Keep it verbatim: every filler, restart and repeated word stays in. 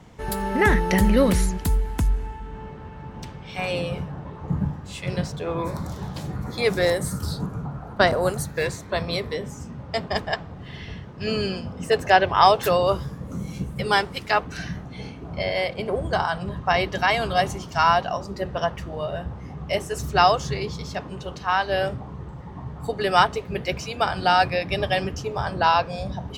Na, dann los. Hey, schön, dass du hier bist, bei uns bist, bei mir bist. Ich sitze gerade im Auto, in meinem Pickup äh, in Ungarn bei dreiunddreißig Grad Außentemperatur. Es ist flauschig, ich habe eine totale Problematik mit der Klimaanlage, generell mit Klimaanlagen, habe mich